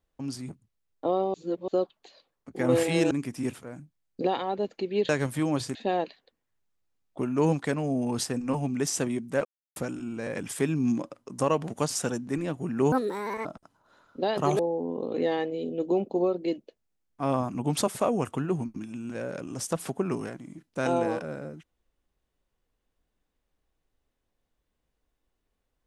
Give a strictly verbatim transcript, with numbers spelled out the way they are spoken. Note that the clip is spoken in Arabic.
رمزي. اه بالظبط. كان في و... لين كتير فاهم. لا عدد كبير لا كان في ممثلين فعلا. كلهم كانوا سنهم لسه بيبدأوا، فالفيلم ضرب وكسر الدنيا كلهم. لا راحوا. دول يعني نجوم كبار جدا. اه نجوم صف اول كلهم، ال- الاستاف كله يعني بتاع اه ال-